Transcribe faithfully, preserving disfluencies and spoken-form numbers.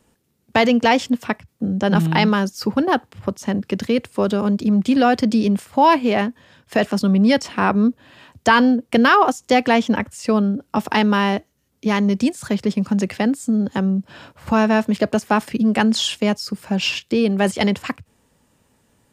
bei den gleichen Fakten dann mhm. auf einmal zu hundert Prozent gedreht wurde und ihm die Leute, die ihn vorher für etwas nominiert haben, dann genau aus der gleichen Aktion auf einmal ja eine dienstrechtlichen Konsequenzen ähm, vorwerfen. Ich glaube, das war für ihn ganz schwer zu verstehen, weil sich an den Fakten